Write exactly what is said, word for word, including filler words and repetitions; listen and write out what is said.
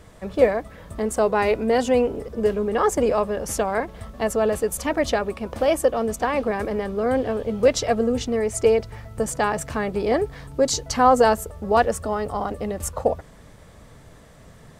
I'm here, and so by measuring the luminosity of a star as well as its temperature, we can place it on this diagram and then learn in which evolutionary state the star is currently in, which tells us what is going on in its core.